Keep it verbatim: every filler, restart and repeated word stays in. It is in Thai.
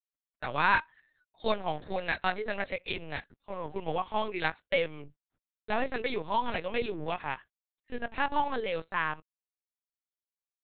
แต่ว่าคนของคุณอ่ะตอนที่ฉันมาเช็คอินอ่ะคนของคุณบอกว่าห้องดีลักซ์เต็มแล้วให้ฉันไปอยู่ห้องอะไรก็ไม่รู้อะค่ะคือสภาพห้องมันเลวทราม